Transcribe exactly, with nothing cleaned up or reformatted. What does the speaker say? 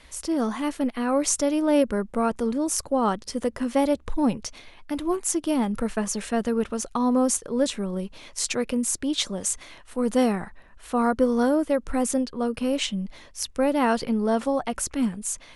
Still, half an hour's steady labor brought the little squad to the coveted point, and once again Professor Featherwit was almost literally stricken speechless, for there, far below their present location, spread out in level expanse,